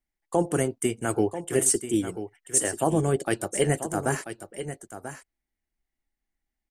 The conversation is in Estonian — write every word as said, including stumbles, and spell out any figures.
komponenti nagu kvertsetiin. See flavonoid aitab ennetada vähk, aitab ennetada vähk